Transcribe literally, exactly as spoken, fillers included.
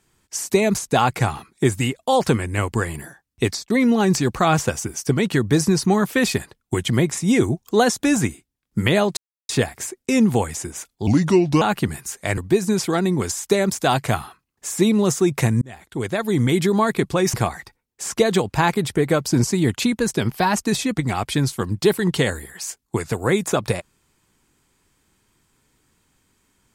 Stamps dot com is the ultimate no-brainer. It streamlines your processes to make your business more efficient, which makes you less busy. Mail, checks, invoices, legal documents, and business running with Stamps dot com. Seamlessly connect with every major marketplace cart. Schedule package pickups and see your cheapest and fastest shipping options from different carriers with rates up to